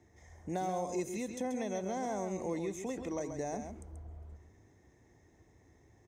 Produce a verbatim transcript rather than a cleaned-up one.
Now, if you turn it around or you flip it like that,